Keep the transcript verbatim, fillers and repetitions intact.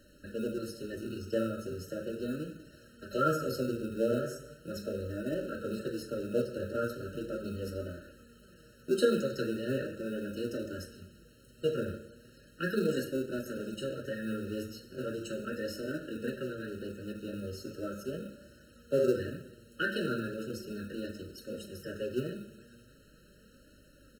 kiedy byliśmy z działającej strategiami, a coraz osobitny wyraz na spominamy, ako východiskový bod pre prácu na prípadných nezhodách. Účelom tohto videa je odpovedať na tieto otázky. Poprvé, ako môže spolupráca rodičov a trénerov viesť rodičov agresora pri prekonávaní tejto nepríjemnej situácie? Po druhé, aké máme možnosti na prijatie spoločnej stratégie?